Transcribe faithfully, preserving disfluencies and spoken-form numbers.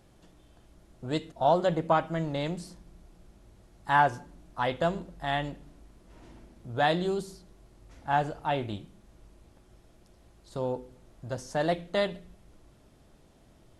with all the department names as item and values as I D. So the selected